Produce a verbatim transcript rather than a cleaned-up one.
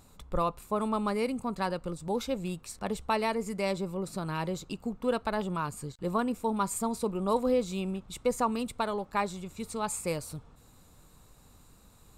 próprio foram uma maneira encontrada pelos bolcheviques para espalhar as ideias revolucionárias e cultura para as massas, levando informação sobre o novo regime, especialmente para locais de difícil acesso.